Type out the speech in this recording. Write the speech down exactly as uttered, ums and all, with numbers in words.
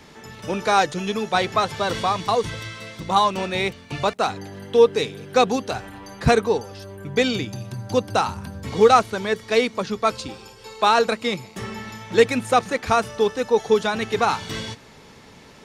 उनका झुंझुनू बाईपास पर farm house है। सुबह उन्होंने बतख, तोते, कबूतर, खरगोश, बिल्ली, कुत्ता, घोड़ा समेत कई पशु पक्षी पाल रखे हैं, लेकिन सबसे खास तोते को खो जाने के बाद